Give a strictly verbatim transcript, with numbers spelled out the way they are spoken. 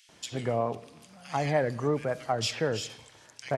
ago, I had a group at our church